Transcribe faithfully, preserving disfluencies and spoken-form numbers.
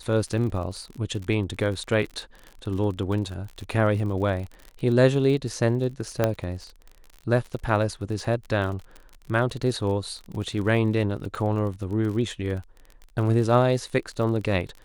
first impulse, which had been to go straight to Lord de Winter, to carry him away, he leisurely descended the staircase, left the palace with his head down, mounted his horse, which he reined in at the corner of the Rue Richelieu, and with his eyes fixed on the gate,